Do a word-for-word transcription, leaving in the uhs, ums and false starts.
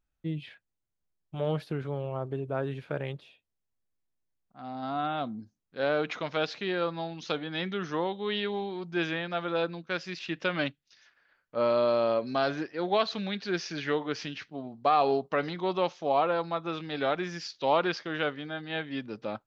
monstros com habilidades diferentes. Ah, é, eu te confesso que eu não sabia nem do jogo e o desenho, na verdade, nunca assisti também. Ah, mas eu gosto muito desses jogos assim, tipo, bah, o- pra mim God of War é uma das melhores histórias que eu já vi na minha vida, tá?